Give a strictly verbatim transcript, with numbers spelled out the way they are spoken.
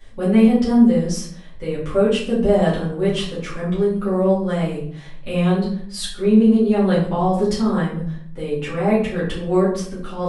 When they had done this, they approached the bed on which the trembling girl lay, and, screaming and yelling all the time, they dragged her towards the cauldron.